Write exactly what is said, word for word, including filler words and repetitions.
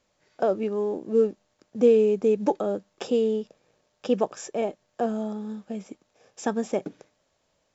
uh we will we'll they they book a K K box at uh where is it somerset